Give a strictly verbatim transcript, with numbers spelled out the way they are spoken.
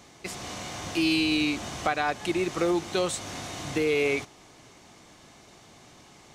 y para adquirir productos de